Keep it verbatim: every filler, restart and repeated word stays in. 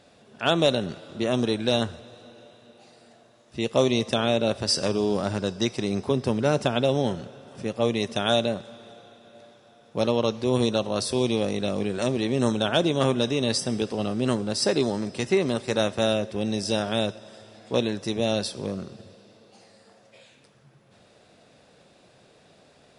عملا بأمر الله في قوله تعالى فاسألوا أهل الذكر إن كنتم لا تعلمون، في قوله تعالى ولو ردوه إلى الرسول وإلى أولي الأمر منهم لعلمه الذين يستنبطون منهم لسلموا من كثير من الخلافات والنزاعات والالتباس وال...